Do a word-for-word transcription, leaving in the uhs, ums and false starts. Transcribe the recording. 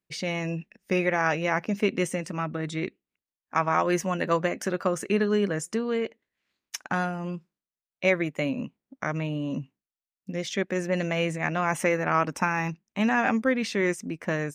figured out, yeah, I can fit this into my budget. I've always wanted to go back to the coast of Italy. Let's do it. Um, everything. I mean, this trip has been amazing. I know I say that all the time, and I, I'm pretty sure it's because